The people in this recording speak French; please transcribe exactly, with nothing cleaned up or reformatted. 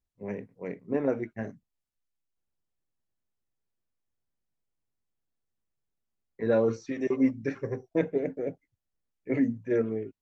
Oui, oui. Même avec un. Il a reçu des huit deux. huit deux, oui.